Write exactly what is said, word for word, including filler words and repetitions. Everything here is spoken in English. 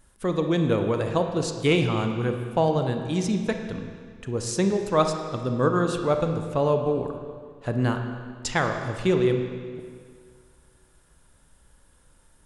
for the window where the helpless Gahan would have fallen an easy victim to a single thrust of the murderous weapon the fellow bore, had not Tara of Helium